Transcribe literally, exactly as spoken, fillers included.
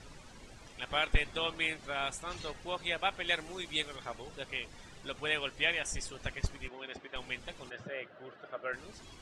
la parte dos, mientras tanto Quogia va a pelear muy bien con el Habu, ya que lo puede golpear y así su ataque Speed y Movement Speed aumenta con este Curse of Avernus.